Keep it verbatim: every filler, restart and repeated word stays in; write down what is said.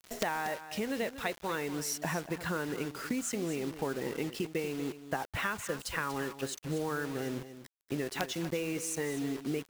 that candidate pipelines have become increasingly important in keeping that passive talent just warm and, you know, touching base and making